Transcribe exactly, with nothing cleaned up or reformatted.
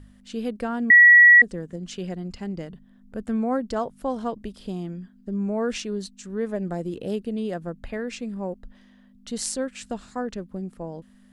She had gone further than she had intended, but the more doubtful help became, the more she was driven by the agony of a perishing hope to search the heart of Wingfold.